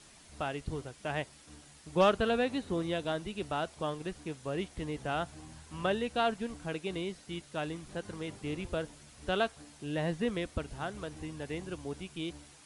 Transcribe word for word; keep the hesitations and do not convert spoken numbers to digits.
पारित हो सकता है। गौरतलब है कि सोनिया गांधी के बाद कांग्रेस के वरिष्ठ नेता मल्लिकार्जुन खड़गे ने शीतकालीन सत्र में देरी पर तल्ख लहजे में प्रधानमंत्री नरेंद्र मोदी के